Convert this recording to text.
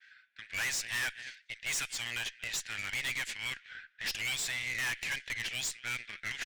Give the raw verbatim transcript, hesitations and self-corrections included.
Vom Preis her, in dieser Zone ist da weniger vor. Die Straße her könnte geschlossen werden durch